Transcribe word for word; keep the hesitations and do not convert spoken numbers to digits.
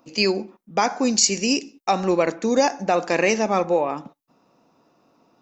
definitiu va coincidir amb l'obertura del carrer de Balboa.